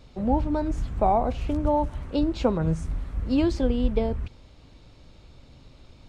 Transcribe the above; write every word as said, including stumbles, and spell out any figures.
movements for single instruments. Usually the